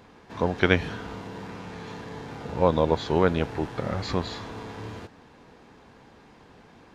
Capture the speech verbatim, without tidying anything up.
¿Cómo quedé? Oh, no lo sube ni a putazos.